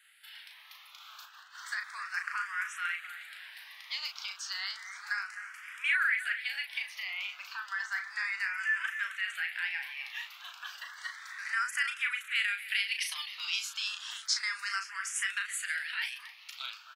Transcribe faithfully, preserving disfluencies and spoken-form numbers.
So I thought that camera was like, you look cute today. No. Mirror is like, you look cute today. The camera is like, no you don't. And the filter is like, I got you. And I'm standing here with Pedro Fredriksson, who is the H and M Willa Force ambassador. Hi. Hi.